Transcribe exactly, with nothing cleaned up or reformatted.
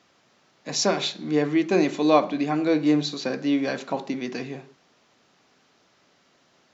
As such, we have written a follow-up to the Hunger Games society we have cultivated here.